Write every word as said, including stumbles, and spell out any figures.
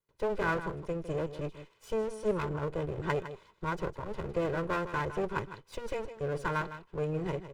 宗教同政治嘅主千絲萬縷嘅聯繫。馬槽廣場嘅兩個大招牌宣稱耶路撒冷永遠係